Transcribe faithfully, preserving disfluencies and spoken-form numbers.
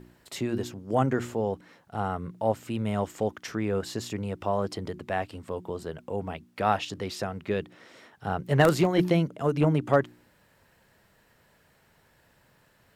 to this wonderful um, all-female folk trio. Sister Neapolitan did the backing vocals, and oh my gosh, did they sound good. Um, and that was the only thing, oh, the only part